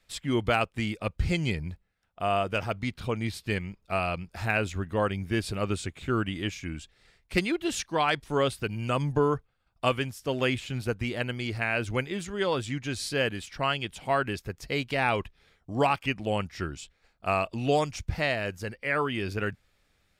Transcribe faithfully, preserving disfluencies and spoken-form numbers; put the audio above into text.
ask you about the opinion uh, that Habitonistim um, has regarding this and other security issues. Can you describe for us the number of installations that the enemy has when Israel, as you just said, is trying its hardest to take out rocket launchers, uh, launch pads, and areas that are